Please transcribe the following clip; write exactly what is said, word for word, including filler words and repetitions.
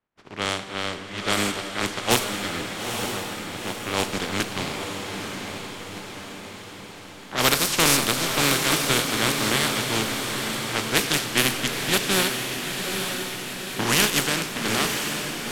Oder, äh, wie dann das Ganze ausgegangen ist, also noch laufende Ermittlungen oder so. Aber das ist schon das ist schon 'ne ganze 'ne ganze Menge. Also, tatsächlich verifizierte Real Events, die benach